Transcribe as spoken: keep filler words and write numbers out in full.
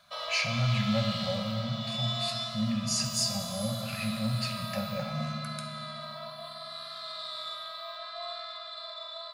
Chemin du Malbonne, trente mille sept cent vingt Rigonte-les-Tavernes.